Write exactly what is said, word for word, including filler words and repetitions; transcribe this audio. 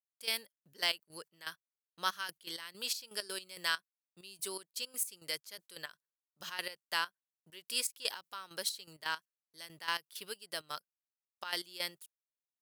lieutenant ꯕ꯭ꯂꯦꯛꯋꯨꯗꯅ ꯃꯍꯥꯛꯀꯤ ꯂꯥꯟꯃꯤꯁꯤꯡꯒ ꯂꯣꯏꯅꯅ ꯃꯤꯖꯣ ꯆꯤꯡꯁꯤꯡꯗ ꯆꯠꯇꯨꯅ ꯚꯥꯔꯠꯇ ꯕ꯭ꯔꯤꯇꯤꯁꯀꯤ ꯑꯄꯥꯝꯕꯁꯤꯡꯗ ꯂꯥꯟꯗꯥꯈꯤꯕꯒꯤꯗꯃꯛ ꯄꯥꯂꯤꯌꯟ